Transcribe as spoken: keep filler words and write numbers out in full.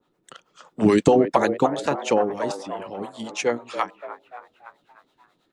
回到辦公室座位時可以張鞋